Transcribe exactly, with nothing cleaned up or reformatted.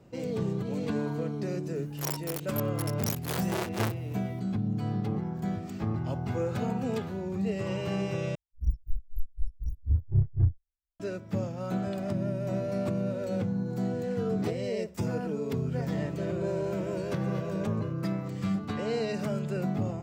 අප හමු වූයේ දපාන මේ තරු රැන මේ හඳ